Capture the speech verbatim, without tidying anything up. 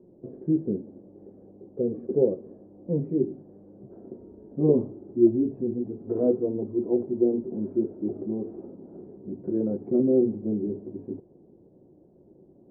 Füßen beim Sport. Und tschüss. So, ihr seht, wir sind jetzt bereit, wir haben uns gut aufgewärmt und jetzt geht's los mit Trainer Kamel, wenn wir jetzt ein bisschen